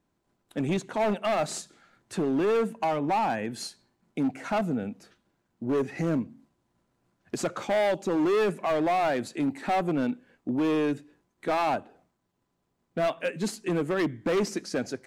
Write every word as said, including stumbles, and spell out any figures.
And he's calling us to live our lives in covenant with him. It's a call to live our lives in covenant with God. Now, just in a very basic sense, a